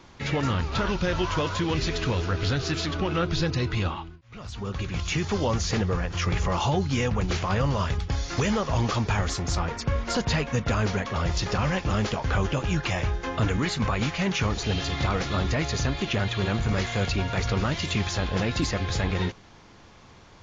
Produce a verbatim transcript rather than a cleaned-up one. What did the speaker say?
six one nine. Total payable twelve two one six twelve. Representative six point nine percent A P R. Plus, we'll give you two for one cinema entry for a whole year when you buy online. We're not on comparison sites, so take the Direct Line to direct line dot co dot U K. Underwritten by U K Insurance Limited. Direct Line data seventh of January to eleventh of May thirteen, based on ninety-two percent and eighty-seven percent getting...